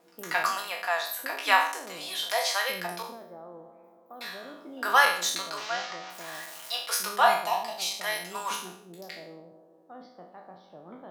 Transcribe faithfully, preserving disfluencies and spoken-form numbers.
как мне кажется, как я вот это вижу, да, человек, который говорит, что думает, и поступает так, как считает нужным.